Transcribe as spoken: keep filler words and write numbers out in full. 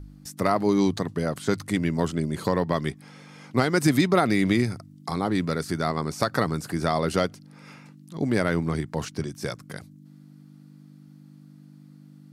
Stravujú, trpia všetkými možnými chorobami. No aj medzi vybranými, a na výbere si dávame sakramentsky záležať, umierajú mnohí po štyridsiatke.